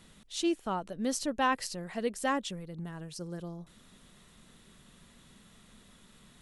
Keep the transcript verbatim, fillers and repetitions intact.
She thought that Mister Baxter had exaggerated matters a little.